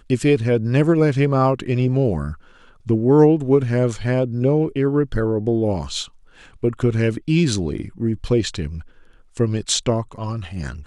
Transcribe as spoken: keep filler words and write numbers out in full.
If it had never let him out any more, the world would have had no irreparable loss, but could have easily replaced him from its stock on hand.